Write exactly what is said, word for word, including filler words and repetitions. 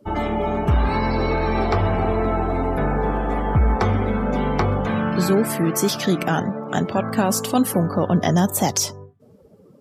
So fühlt sich Krieg an, ein Podcast von Funke und N R Z.